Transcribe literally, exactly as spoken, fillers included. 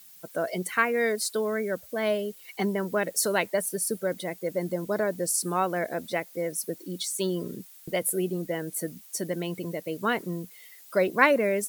the entire story or play, and then what, so like that's the super objective, and then what are the smaller objectives with each scene that's leading them to to the main thing that they want. And great writers